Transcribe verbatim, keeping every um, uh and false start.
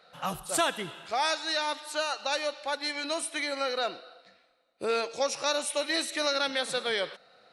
Овца ты. Каждый овца дает по девяносто килограмм. Кошкары сто десять килограмм мяса дает.